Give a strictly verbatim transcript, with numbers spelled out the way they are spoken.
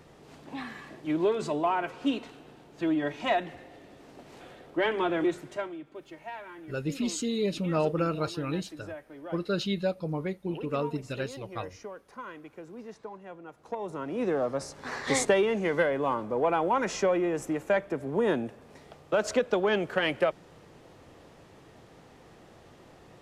You lose a lot of heat through your head. L'edifici és una obra racionalista, protegida com a bé cultural d'interès local.